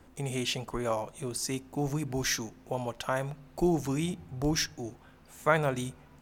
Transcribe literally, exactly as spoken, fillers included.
In Haitian Creole, you say couvrir bouche ou. One more time, couvrir bouche ou. Finally,